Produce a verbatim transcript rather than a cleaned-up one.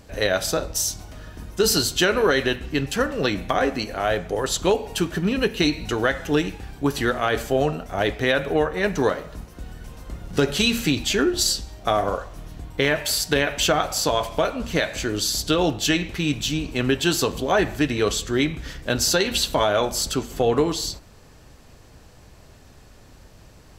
assets. This is generated internally by the iBorescope to communicate directly with your iPhone, iPad, or Android. The key features are App Snapshot soft button captures still J P G images of live video stream and saves files to photos,